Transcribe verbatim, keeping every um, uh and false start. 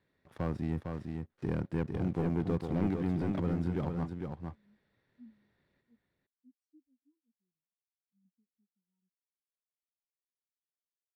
quasi, quasi der, der, der Punkt, warum wir dort so lang geblieben sind, aber dann sind wir auch nach, sind wir auch nach.